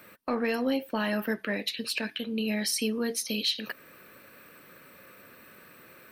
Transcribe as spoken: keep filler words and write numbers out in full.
A railway flyover bridge constructed near Seawood station.